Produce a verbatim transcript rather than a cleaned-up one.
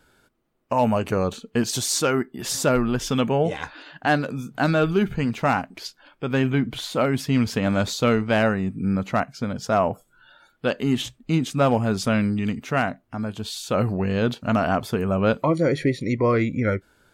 Oh my god, it's just so so listenable. Yeah. And and they're looping tracks, but they loop so seamlessly and they're so varied in the tracks in itself that each each level has its own unique track and they're just so weird and I absolutely love it. I've noticed recently by, you know,